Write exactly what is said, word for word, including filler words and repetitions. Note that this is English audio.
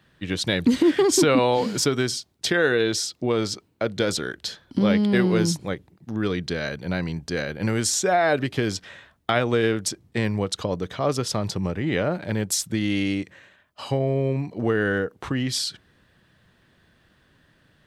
you just named. so so this terrace was a desert. Like mm. it was like really dead, and I mean dead. And it was sad because I lived in what's called the Casa Santa Maria, and it's the home where priests